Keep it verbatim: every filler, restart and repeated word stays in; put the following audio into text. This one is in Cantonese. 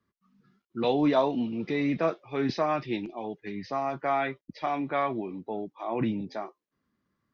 老友唔記得去沙田牛皮沙街參加緩步跑練習